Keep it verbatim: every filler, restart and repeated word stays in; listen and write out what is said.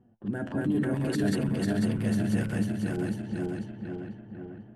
तो मैं आपको